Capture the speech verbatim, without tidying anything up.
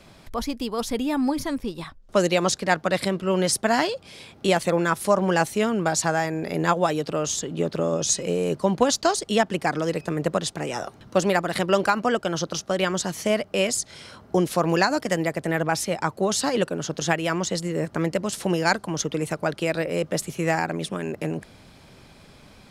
Positivo sería muy sencilla. Podríamos crear, por ejemplo, un spray y hacer una formulación basada en, en agua y otros, y otros eh, compuestos y aplicarlo directamente por sprayado. Pues mira, por ejemplo, en campo lo que nosotros podríamos hacer es un formulado que tendría que tener base acuosa y lo que nosotros haríamos es directamente pues, fumigar como se utiliza cualquier eh, pesticida ahora mismo en, en